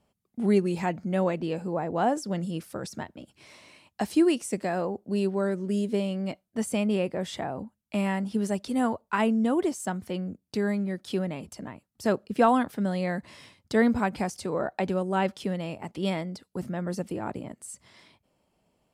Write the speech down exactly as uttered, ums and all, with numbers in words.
really had no idea who I was when he first met me. A few weeks ago, we were leaving the San Diego show, and he was like, you know, I noticed something during your Q and A tonight. So if y'all aren't familiar, during Podcast Tour, I do a live Q and A at the end with members of the audience.